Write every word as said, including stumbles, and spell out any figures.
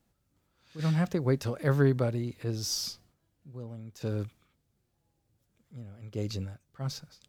We don't have to wait till everybody is willing to, you know, engage in that process.